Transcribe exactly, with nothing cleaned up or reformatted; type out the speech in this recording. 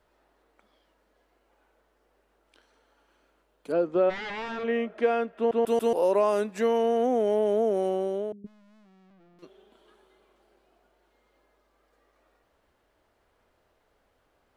كذلك تخرجون